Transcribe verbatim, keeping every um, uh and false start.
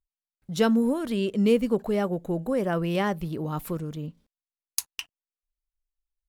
Jamhuri nĩ thigũkũ ya gũkũngũĩra wĩyathi wa bũrũri.